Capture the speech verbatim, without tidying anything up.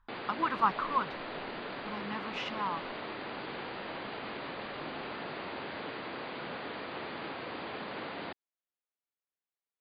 I would if I could, but I never shall.